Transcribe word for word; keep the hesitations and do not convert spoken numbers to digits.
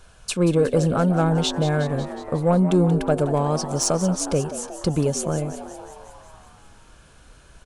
Its reader is an unvarnished narrative of one doomed by the laws of the southern states to be a slave.